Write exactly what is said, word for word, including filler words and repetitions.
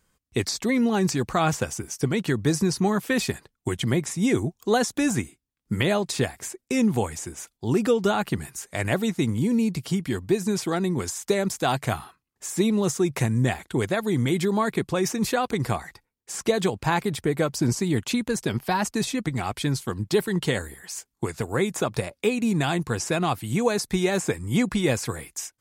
It streamlines your processes to make your business more efficient, which makes you less busy. Mail checks, invoices, legal documents, and everything you need to keep your business running with Stamps dot com. Seamlessly connect with every major marketplace and shopping cart. Schedule package pickups and see your cheapest and fastest shipping options from different carriers, with rates up to eighty-nine percent off U S P S and U P S rates.